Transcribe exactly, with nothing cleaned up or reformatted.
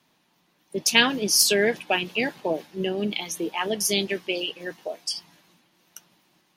The town is served by an airport known as the Alexander Bay Airport.